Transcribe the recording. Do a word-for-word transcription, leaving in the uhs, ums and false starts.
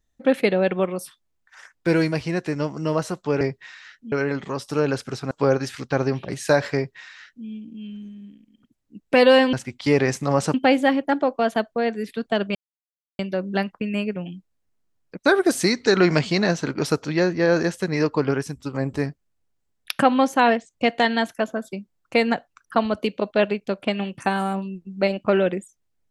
Prefiero ver borroso. Pero imagínate, no, no vas a poder eh, ver el rostro de las personas, poder disfrutar de un paisaje, Mm, Pero en las que quieres, no vas a... un paisaje tampoco vas a poder disfrutar viendo en blanco y negro. Claro que sí, te lo imaginas, el- o sea, tú ya, ya, ya has tenido colores en tu mente. ¿Cómo sabes qué tal nazcas así? Que na- como tipo perrito que nunca mm, ven colores.